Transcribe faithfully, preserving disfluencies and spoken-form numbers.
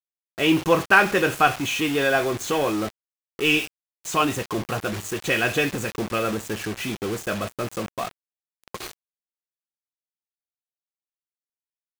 è importante per farti scegliere la console. E Sony si è comprata PlayStation, cioè la gente si è comprata PlayStation cinque, questo è abbastanza un fatto.